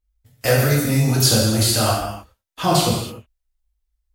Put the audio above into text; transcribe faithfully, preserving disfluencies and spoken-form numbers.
Everything would suddenly stop. Hospital.